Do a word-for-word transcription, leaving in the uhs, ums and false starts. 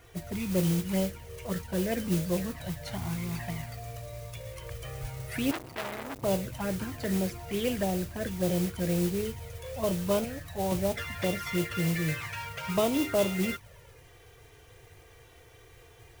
टोकरी बनी है और कलर भी बहुत अच्छा आया है। फिर पैन पर आधा चम्मच तेल डालकर गरम करेंगे और बन को रख कर सेकेंगे। बन पर भी